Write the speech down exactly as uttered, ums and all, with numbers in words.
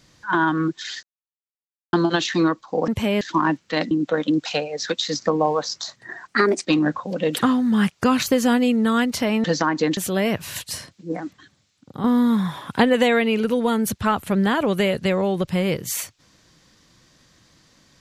Um, a monitoring report find that in breeding pairs, which is the lowest um, it's been recorded. Oh, my gosh, there's only nineteen identified left. Yeah. Oh, and are there any little ones apart from that, or they're, they're all the pairs?